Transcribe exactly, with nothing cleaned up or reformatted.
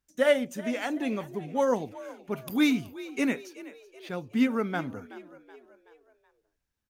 day to the ending of the world, but we in it shall be remembered.